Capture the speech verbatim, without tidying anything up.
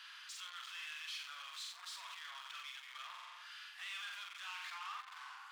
Thursday edition of Sports Talk here on W W L, A M F M dot com.